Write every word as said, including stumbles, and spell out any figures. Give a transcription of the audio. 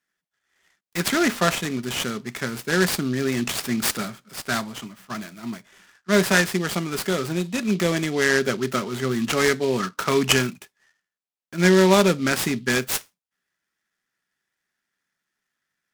It's really frustrating with the show because there is some really interesting stuff established on the front end. I'm like, I'm really excited to see where some of this goes. And it didn't go anywhere that we thought was really enjoyable or cogent. And there were a lot of messy bits